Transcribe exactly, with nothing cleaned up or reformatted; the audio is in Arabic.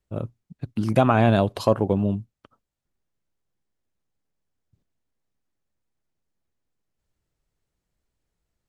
الجامعة يعني او التخرج عموما.